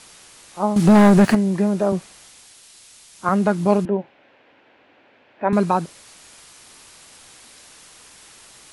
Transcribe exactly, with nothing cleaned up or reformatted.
اه ده ده كان جامد أوي. عندك برضو تعمل بعد